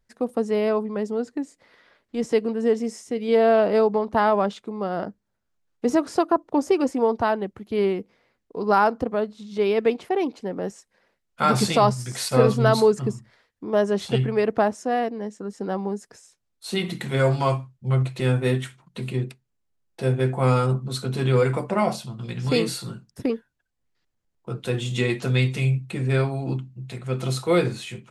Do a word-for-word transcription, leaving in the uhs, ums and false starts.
que eu vou fazer é ouvir mais músicas. E o segundo exercício seria eu montar, eu acho que uma. Ver se eu só cap- consigo, assim, montar, né? Porque o lado do trabalho de D J é bem diferente, né? Mas Ah, do que só sim, mixar as selecionar músicas. músicas. Ah, Mas acho que o sim. primeiro passo é, né, selecionar músicas. Sim, tem que ver uma, uma que tem a ver, tipo, tem que ter a ver com a música anterior e com a próxima, no mínimo Sim, isso, né? sim. Quando tu é D J também tem que ver o, tem que ver outras coisas, tipo.